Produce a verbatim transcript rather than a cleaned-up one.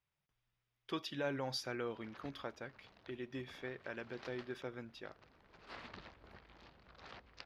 Totila lance alors une contre-attaque et les défait à la bataille de Faventia.